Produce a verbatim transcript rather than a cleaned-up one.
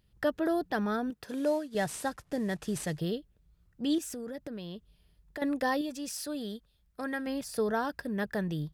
कपिड़ो तमामु थुल्हो या सख़्तु न थी सघे, ॿी सूरत में कनगाई जी सुई उन में सोराख़ न कंदी।